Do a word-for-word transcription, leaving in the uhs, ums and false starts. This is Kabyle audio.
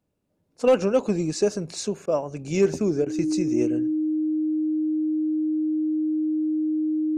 Ttrajun akk deg-s ad ten-tessufeɣ deg yir tudert i ttidiren.